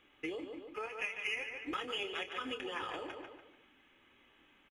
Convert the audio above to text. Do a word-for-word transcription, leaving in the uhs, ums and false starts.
Good, thank you. My name, I'm coming now.